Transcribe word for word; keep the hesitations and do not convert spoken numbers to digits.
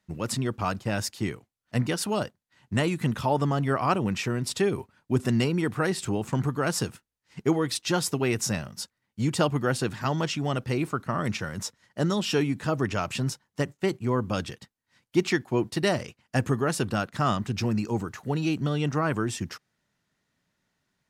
what's in your podcast queue. And guess what? Now you can call them on your auto insurance too with the Name Your Price tool from Progressive. It works just the way it sounds. You tell Progressive how much you want to pay for car insurance, and they'll show you coverage options that fit your budget. Get your quote today at progressive dot com to join the over twenty-eight million drivers who... Tr-